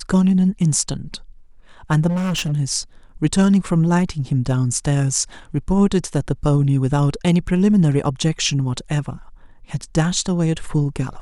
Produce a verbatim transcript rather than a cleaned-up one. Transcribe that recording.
It's gone in an instant, and the Marchioness, returning from lighting him downstairs, reported that the pony, without any preliminary objection whatever, had dashed away at full gallop.